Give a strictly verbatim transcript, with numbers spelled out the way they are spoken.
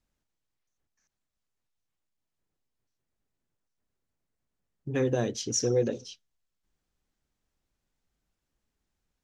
Verdade, isso é verdade.